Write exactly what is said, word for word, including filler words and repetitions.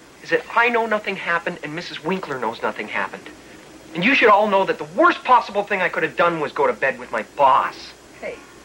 is that I know nothing happened and Missus Winkler knows nothing happened. And you should all know that the worst possible thing I could have done was go to bed with my boss. Hey,